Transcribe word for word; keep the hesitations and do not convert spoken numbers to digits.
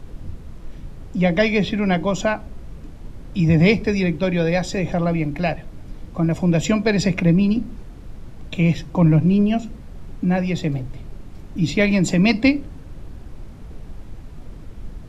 Y acá hay que decir una cosa, y desde este directorio de A C E dejarla bien clara. Con la Fundación Pérez Escremini, que es con los niños, nadie se mete. Y si alguien se mete,